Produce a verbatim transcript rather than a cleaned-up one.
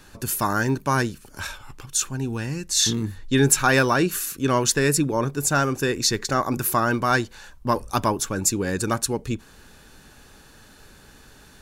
defined by about twenty words. Mm. Your entire life. You know, I was thirty-one at the time, I'm thirty-six now. I'm defined by about, about twenty words, and that's what people...